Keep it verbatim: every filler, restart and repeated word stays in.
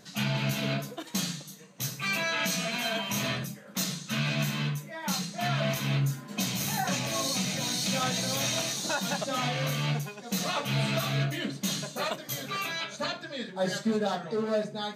Stop the music. Stop the music. I screwed up. It was nine.